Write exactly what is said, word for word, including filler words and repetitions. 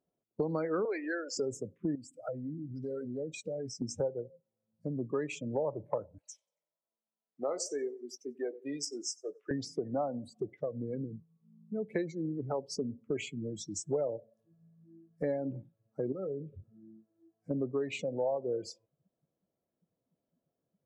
Well, in my early years as a priest, I used there, the Archdiocese had an immigration law department. Mostly it was to get visas for priests and nuns to come in, and you know, occasionally you would help some parishioners as well. And I learned immigration law, there's